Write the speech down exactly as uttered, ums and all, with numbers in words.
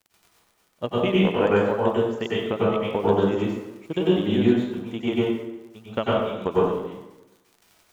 A fifth right, modern state economic policies shouldn't be used to mitigate income inequality.